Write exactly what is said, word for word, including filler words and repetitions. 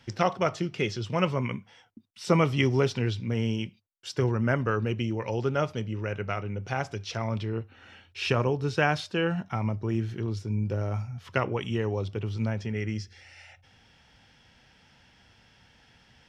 We talked about two cases. One of them, some of you listeners may still remember, maybe you were old enough, maybe you read about it in the past, the Challenger shuttle disaster. Um, I believe it was in the, I forgot what year it was, but it was in the nineteen eighties.